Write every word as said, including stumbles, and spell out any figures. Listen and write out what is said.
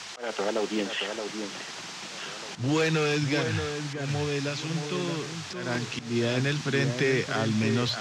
Para toda la audiencia. Para toda la audiencia. Bueno, Edgar, bueno, Edgar, como ve el asunto, tranquilidad en el frente, al menos